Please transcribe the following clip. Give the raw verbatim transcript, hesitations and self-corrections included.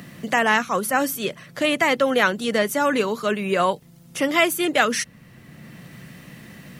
带来好消息，可以带动两地的交流和旅游。陈开心表示，